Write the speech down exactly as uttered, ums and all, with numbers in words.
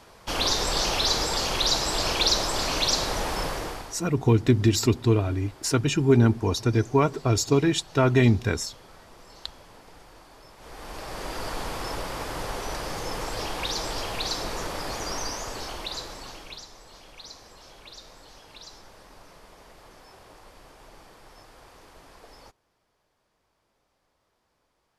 Sar ukoll tibdil strutturali sabiex ikun hemm post adekwat għal storage ta' game test.